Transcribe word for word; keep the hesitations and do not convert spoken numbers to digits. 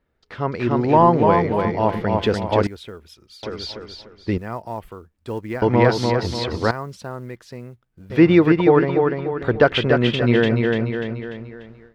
come a come long, long way, way from offering, offering just audio services. services. They now offer Dolby Atmos and surround sound mixing, video, video recording, recording production, production and engineering, engineering, engineering, engineering